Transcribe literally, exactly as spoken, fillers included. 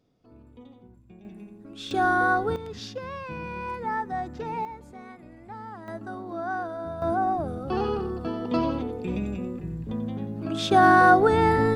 Sure we shared other jets and other worlds. Sure we